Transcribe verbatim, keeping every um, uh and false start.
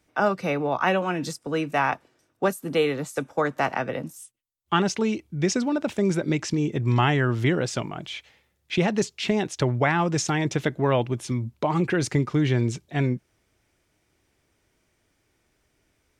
okay, well, I don't want to just believe that. What's the data to support that evidence? Honestly, this is one of the things that makes me admire Vera so much. She had this chance to wow the scientific world with some bonkers conclusions, and